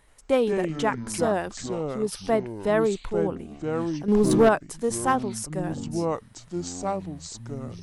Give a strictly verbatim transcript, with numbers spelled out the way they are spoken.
day that Jack served, he was fed very poorly, and was worked to the saddle skirts.